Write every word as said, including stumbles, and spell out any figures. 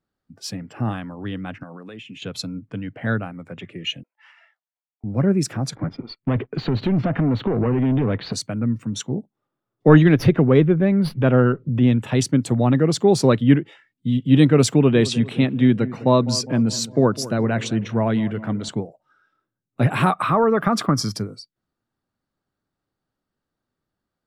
at the same time, or reimagine our relationships and the new paradigm of education. What are these consequences? Like, so students not coming to school, what are they going to do? Like, suspend them from school? Or are you going to take away the things that are the enticement to want to go to school? So like you, you, you didn't go to school today, so you can't do the clubs and the sports that would actually draw you to come to school. Like, how, how are there consequences to this?